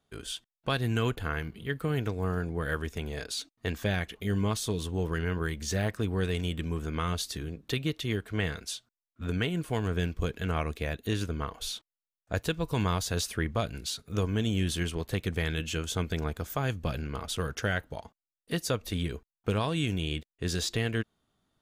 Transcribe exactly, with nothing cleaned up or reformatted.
use. But in no time, you're going to learn where everything is. In fact, your muscles will remember exactly where they need to move the mouse to to get to your commands. The main form of input in AutoCAD is the mouse. A typical mouse has three buttons, though many users will take advantage of something like a five-button mouse or a trackball. It's up to you, but all you need is a standard